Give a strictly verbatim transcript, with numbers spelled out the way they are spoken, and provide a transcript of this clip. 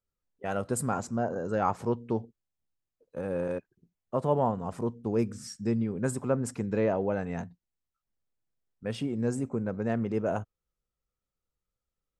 يعني لو تسمع اسماء زي عفروتو. اه. آه طبعا عفروتو، ويجز، دينيو، الناس دي كلها من اسكندريه اولا يعني. ماشي. الناس دي كنا بنعمل ايه بقى؟